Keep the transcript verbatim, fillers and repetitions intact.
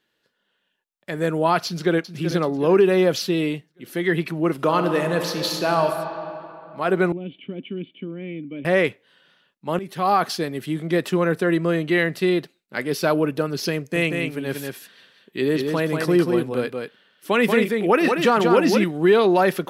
And then Watson's going to, he's in a loaded A F C. You figure he could, would have gone to the N F C South. Might have been less treacherous terrain, but hey, money talks. And if you can get two hundred thirty million dollars guaranteed, I guess I would have done the same thing, thing even, even if, if it is, it is playing, playing in Cleveland. Cleveland but, but funny, funny thing, thing, what is, what is John, John, what is what the real life equivalent